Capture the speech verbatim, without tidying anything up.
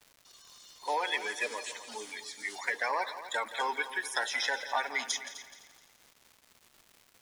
ყოველივე ზემოთ თქმულის მიუხედავად, ჯანმრთელობისთვის საშიშად არ მიიჩნევს.